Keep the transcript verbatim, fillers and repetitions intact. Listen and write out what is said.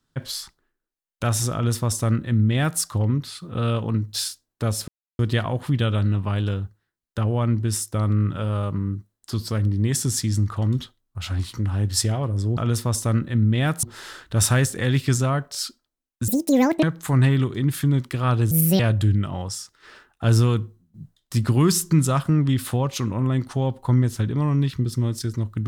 Apps. Das ist alles, was dann im März kommt. Äh, und das wird ja auch wieder dann eine Weile dauern, bis dann ähm, sozusagen die nächste Season kommt. Wahrscheinlich ein halbes Jahr oder so. Alles, was dann im März. Das heißt, ehrlich gesagt, sieht die Roadmap von Halo Infinite gerade sehr dünn aus. Also die größten Sachen wie Forge und Online-Koop kommen jetzt halt immer noch nicht. Müssen wir uns jetzt noch gedulden.